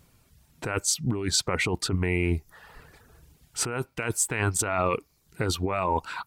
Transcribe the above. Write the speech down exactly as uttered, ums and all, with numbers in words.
that's really special to me. So that, that stands out as well.